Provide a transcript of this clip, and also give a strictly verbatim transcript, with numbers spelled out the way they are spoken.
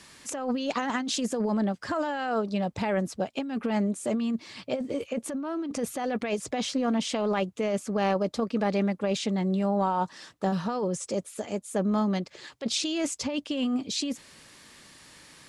So we, and she's a woman of color, you know, parents were immigrants. I mean, it, it's a moment to celebrate, especially on a show like this, where we're talking about immigration and you are the host. It's, it's a moment, but she is taking, she's